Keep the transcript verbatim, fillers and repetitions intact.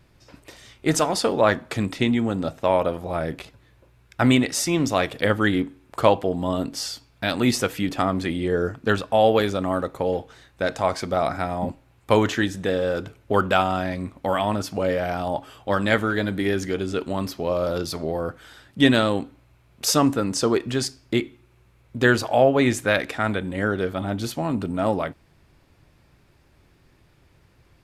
It's also like continuing the thought of like, I mean, it seems like every couple months, at least a few times a year, there's always an article that talks about how poetry's dead or dying or on its way out or never going to be as good as it once was, or, you know, something. So it just, it, there's always that kind of narrative. And I just wanted to know, like,